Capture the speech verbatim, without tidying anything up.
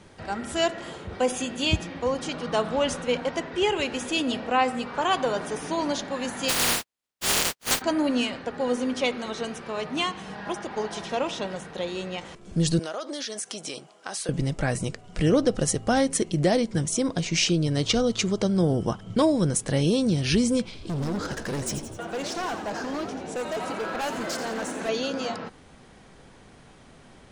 Концерт, посидеть, получить удовольствие. Это первый весенний праздник, порадоваться солнышку весеннему. Накануне такого замечательного женского дня просто получить хорошее настроение. Международный женский день – особенный праздник. Природа просыпается и дарит нам всем ощущение начала чего-то нового, нового настроения, жизни и новых открытий. Пришла отдохнуть, создать себе праздничное настроение.